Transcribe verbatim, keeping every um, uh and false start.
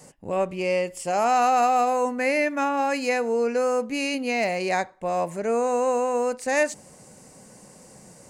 W obiecał mi moje ulubienie, jak powrócę